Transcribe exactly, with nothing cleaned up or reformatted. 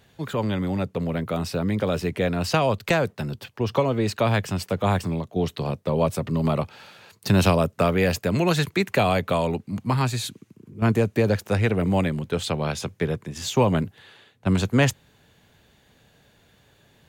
onko ongelmia unettomuuden kanssa ja minkälaisia keinoja sä oot käyttänyt? Plus kolme viisi kahdeksan nolla kahdeksan nolla kuusi nolla nolla nolla on WhatsApp-numero. Sinne saa laittaa viestiä. Mulla on siis pitkä aika ollut, mähän siis, mä en tiedä tietääkö tätä hirveän moni, mutta jossain vaiheessa pidettiin siis Suomen tämmöiset mest...